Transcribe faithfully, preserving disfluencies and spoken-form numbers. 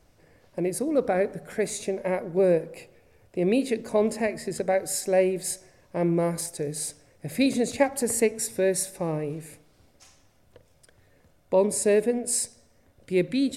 And it's all about the Christian at work. The immediate context is about slaves and masters. Ephesians chapter six, verse five. Bondservants, be obedient